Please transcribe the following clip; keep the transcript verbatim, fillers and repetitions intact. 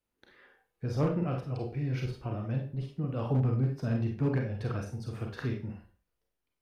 Wir sollten als Europäisches Parlament nicht nur darum bemüht sein, die Bürgerinteressen zu vertreten.